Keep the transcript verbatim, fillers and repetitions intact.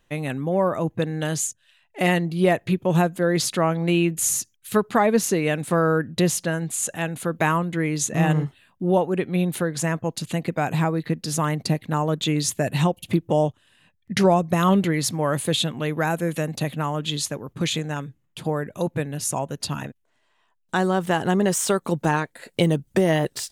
and more openness. And yet people have very strong needs for privacy and for distance and for boundaries. Mm. And what would it mean, for example, to think about how we could design technologies that helped people draw boundaries more efficiently rather than technologies that were pushing them toward openness all the time? I love that. And I'm going to circle back in a bit